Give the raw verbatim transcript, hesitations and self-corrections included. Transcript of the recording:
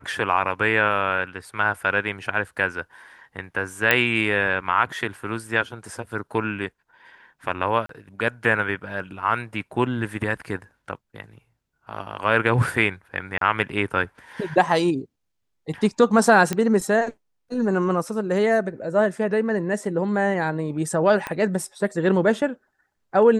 معكش العربية اللي اسمها فراري مش عارف كذا، انت ازاي آه، معكش الفلوس دي عشان تسافر كل. فاللي هو بجد انا بيبقى عندي كل فيديوهات كده. طب يعني اغير جو فين؟ فاهمني؟ اعمل ايه طيب؟ ده حقيقي. التيك توك مثلا على سبيل المثال من المنصات اللي هي بتبقى ظاهر فيها دايما الناس اللي هم يعني بيسوقوا الحاجات بس بشكل غير مباشر، او